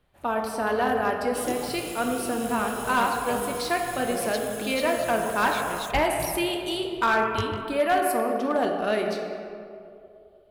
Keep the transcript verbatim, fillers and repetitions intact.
पाठशाला राज्य शैक्षिक अनुसंधान आ प्रशिक्षण परिषद केरल अर्थात S C E R T Kerala सँ जुड़ल अछि।